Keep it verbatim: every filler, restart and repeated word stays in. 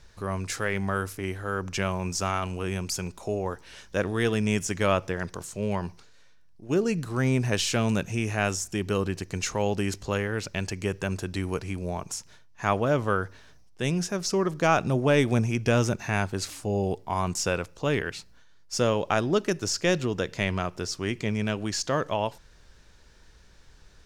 Trey Murphy, Herb Jones, Zion Williamson core that really needs to go out there and perform. Willie Green has shown that he has the ability to control these players and to get them to do what he wants. However, things have sort of gotten away when he doesn't have his full onset of players. So I look at the schedule that came out this week, and, you know, we start off